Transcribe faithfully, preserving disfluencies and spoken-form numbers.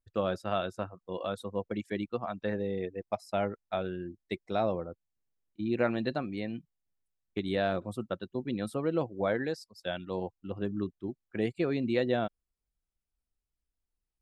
esto a, esas, a, esas do- a esos dos periféricos antes de, de pasar al teclado, ¿verdad? Y realmente también quería consultarte tu opinión sobre los wireless, o sea, los, los de Bluetooth. ¿Crees que hoy en día ya